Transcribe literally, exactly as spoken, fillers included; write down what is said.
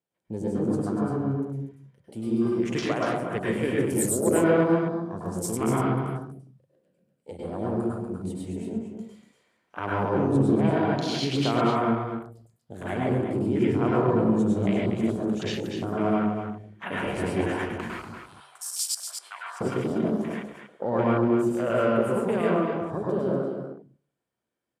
die ein Stück weit bedeckelt wurde, also das Thema Ernährung und Psyche. Aber umso mehr ich da reingelesen habe und umso mehr ich mich damit beschäftigt habe, habe ich das wieder und äh, bevor wir heute